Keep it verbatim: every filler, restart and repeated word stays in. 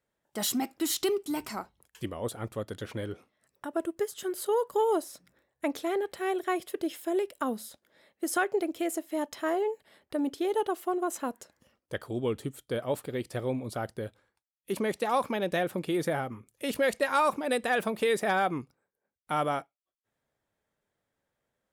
Das schmeckt bestimmt lecker. Die Maus antwortete schnell. Aber du bist schon so groß. Ein kleiner Teil reicht für dich völlig aus. Wir sollten den Käse fair teilen, damit jeder davon was hat. Der Kobold hüpfte aufgeregt herum und sagte, ich möchte auch meinen Teil vom Käse haben. Ich möchte auch meinen Teil vom Käse haben. Aber